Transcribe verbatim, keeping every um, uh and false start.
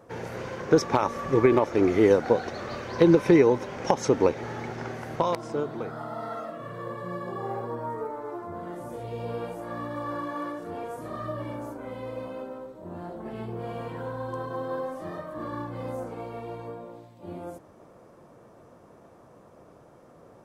This path, there'll be nothing here, but in the field, possibly. Possibly.